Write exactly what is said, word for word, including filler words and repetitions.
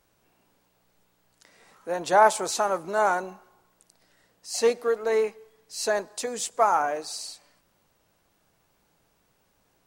Then Joshua, son of Nun, secretly sent two spies